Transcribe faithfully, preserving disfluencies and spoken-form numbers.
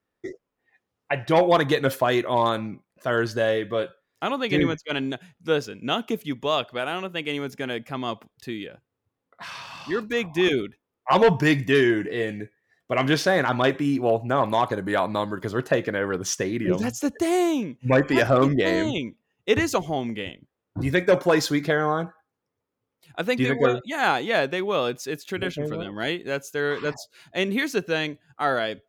I don't want to get in a fight on Thursday, but I don't think dude, anyone's going to listen, knock if you buck, but I don't think anyone's going to come up to you. You're a big dude. I'm a big dude in, but I'm just saying I might be, well, no, I'm not going to be outnumbered because we're taking over the stadium. Well, that's the thing. Might be that's a home game. It is a home game. Do you think they'll play Sweet Caroline? I think they think will. Yeah, yeah, they will. It's it's tradition for them, right? That's their that's and here's the thing. All right.